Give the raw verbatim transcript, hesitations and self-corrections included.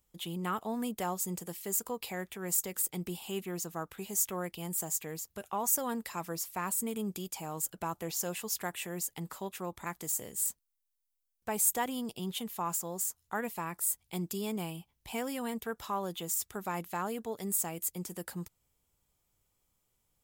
not only delves into the physical characteristics and behaviors of our prehistoric ancestors but also uncovers fascinating details about their social structures and cultural practices. By studying ancient fossils, artifacts, and D N A, paleoanthropologists provide valuable insights into the complexity